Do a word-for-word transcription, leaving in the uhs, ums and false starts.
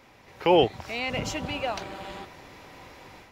Cool. And it should be going.